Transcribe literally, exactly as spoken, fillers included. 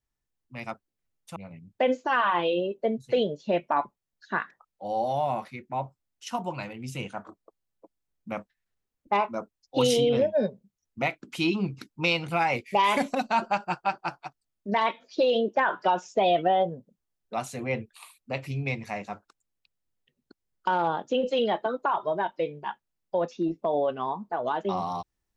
ไหมครับชอบอะไรไหมเป็นสายเป็นพิเศษติ่งเคป๊อปค่ะอ๋อเคป๊อปชอบวงไหนเป็นพิเศษครับแบบแบ็คแบบโอพิชิเลยงแบ็คพิงเมนใคร แบ็ค แบ็คพิงกับก็อตเซเว่นก็อตเซเว่นแบ็คพิงเมนใครครับเอ่อจริงๆอ่ะต้องตอบว่าแบบเป็นแบบโอทีโฟเนาะแต่ว่าจริงอ๋อ